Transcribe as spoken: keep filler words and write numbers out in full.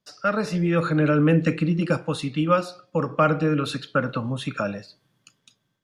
Ha recibido generalmente críticas positivas por parte de los expertos musicales.